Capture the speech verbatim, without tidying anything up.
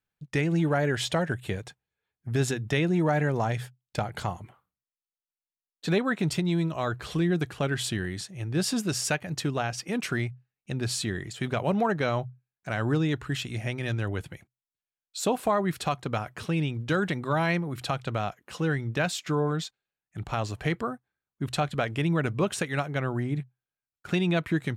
Daily Writer Starter Kit, visit daily writer life dot com. Today we're continuing our Clear the Clutter series, and this is the second to last entry in this series. We've got one more to go, and I really appreciate you hanging in there with me. So far, we've talked about cleaning dirt and grime. We've talked about clearing desk drawers and piles of paper. We've talked about getting rid of books that you're not going to read, cleaning up your computer